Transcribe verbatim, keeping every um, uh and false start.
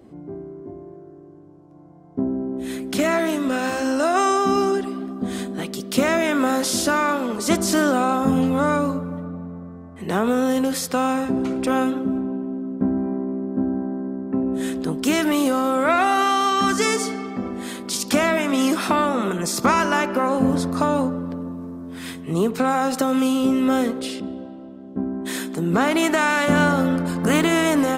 Carry my load like you carry my songs. It's a long road, and I'm a little star drunk. Don't give me your roses, just carry me home when the spotlight grows cold, and the applause don't mean much. The mighty die young, glitter in their